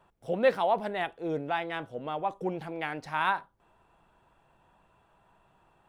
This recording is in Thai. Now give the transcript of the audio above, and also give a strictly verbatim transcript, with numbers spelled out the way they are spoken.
ผมได้ข่าวว่าแผนกอื่นรายงานผมมาว่าคุณทำงานช้า